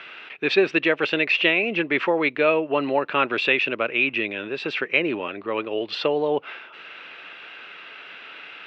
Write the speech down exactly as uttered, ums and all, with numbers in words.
This is the Jefferson Exchange, and before we go, one more conversation about aging, and this is for anyone growing old solo